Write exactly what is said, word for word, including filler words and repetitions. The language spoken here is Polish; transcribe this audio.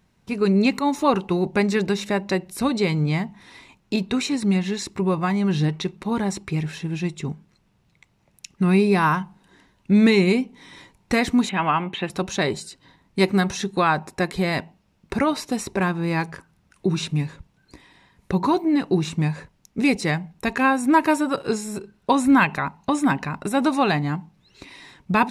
Takiego niekomfortu będziesz doświadczać codziennie i tu się zmierzysz z próbowaniem rzeczy po raz pierwszy w życiu. No i ja, my też musiałam przez to przejść. Jak na przykład takie proste sprawy jak uśmiech. Pogodny uśmiech. Wiecie, taka znaka, z, oznaka, oznaka zadowolenia. Babcia